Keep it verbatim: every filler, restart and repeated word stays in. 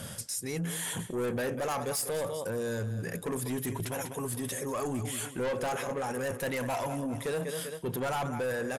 سنين، وبقيت بلعب يا اسطى كول اوف ديوتي. كنت بلعب كول اوف ديوتي حلو قوي، اللي هو بتاع الحرب العالميه الثانيه بقى وكده. كنت بلعب